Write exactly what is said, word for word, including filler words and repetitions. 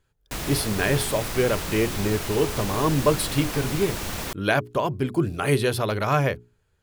اس نئے soft where up date نے تو تمام بگز ٹھیک کر دیے۔ لیپ ٹاپ بالکل نئے جیسا لگ رہا ہے!